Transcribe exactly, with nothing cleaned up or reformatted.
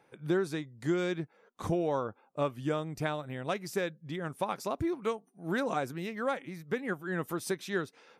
there's a good core of young talent here. And like you said, De'Aaron Fox, a lot of people don't realize. I mean, you're right. He's been here for, you know, for six years,